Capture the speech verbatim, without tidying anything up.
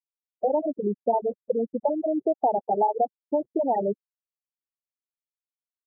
eran utilizados principalmente para palabras funcionales.